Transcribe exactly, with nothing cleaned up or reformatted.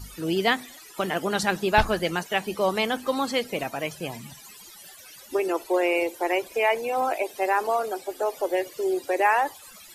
fluida, con algunos altibajos de más tráfico o menos. ¿Cómo se espera para este año? Bueno, pues para este año esperamos nosotros poder superar